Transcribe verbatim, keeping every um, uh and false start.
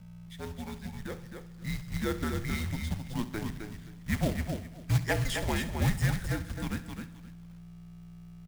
সর্বরোধী এই ক্রিয়াটা নিয়ে হচ্ছে পুরো কাহিনী এবং একই সময়ে ওই এক